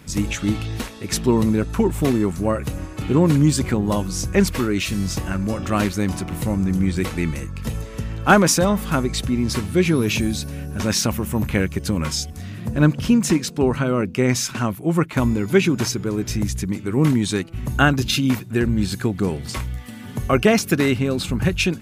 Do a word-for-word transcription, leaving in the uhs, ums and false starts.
each week, exploring their portfolio of work, their own musical loves, inspirations, and what drives them to perform the music they make. I myself have experience of visual issues as I suffer from keratoconus, and I'm keen to explore how our guests have overcome their visual disabilities to make their own music and achieve their musical goals. Our guest today hails from Hitchin